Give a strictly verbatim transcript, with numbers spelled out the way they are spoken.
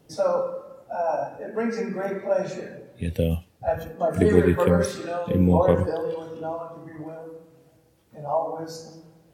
So uh, it brings him great pleasure. Это приводит ему